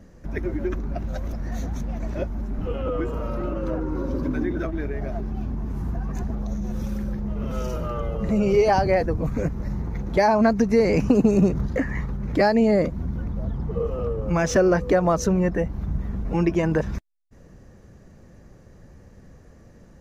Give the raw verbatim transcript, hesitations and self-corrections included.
देखो वीडियो कितना जगह जाम ले रहेगा। ये आ गया देखो। क्या होना तुझे? क्या नहीं है? माशाल्लाह क्या मासूमियत है ऊँट के अंदर।